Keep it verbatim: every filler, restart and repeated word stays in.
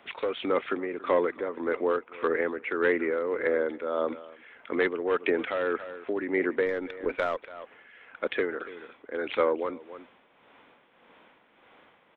close enough for me to call it government work for amateur radio, and um, I'm able to work the entire forty meter band without a tuner. And so one